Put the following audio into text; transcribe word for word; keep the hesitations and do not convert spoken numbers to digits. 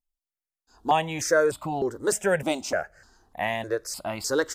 My new show is called Mister Adventure, and it's a selection